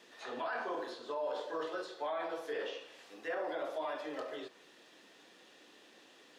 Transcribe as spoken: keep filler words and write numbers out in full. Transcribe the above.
So my focus is always, first let's find the fish, and then we're going to fine tune our presentation.